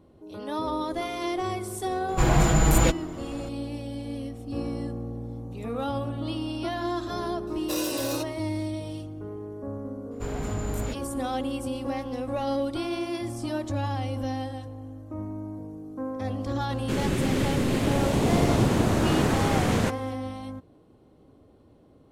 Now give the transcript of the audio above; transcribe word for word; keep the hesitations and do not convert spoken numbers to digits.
In all that I so want to give you, you're only a heartbeat away. It's not easy when the road is your driver, and honey, that's a heavy road that we bear.